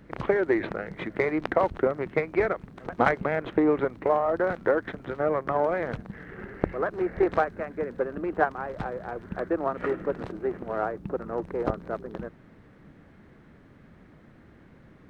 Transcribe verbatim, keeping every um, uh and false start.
Clear these things. You can't even talk to them. You can't get them. Mike Mansfield's in Florida, Dirkson's in Illinois. And well, let me see if I can get it. But in the meantime, I, I, I, I didn't want to be put in a position where I put an okay on something and then...